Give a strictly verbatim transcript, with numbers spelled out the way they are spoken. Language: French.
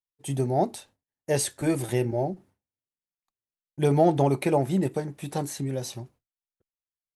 Tu demandes, est-ce que vraiment le monde dans lequel on vit n'est pas une putain de simulation?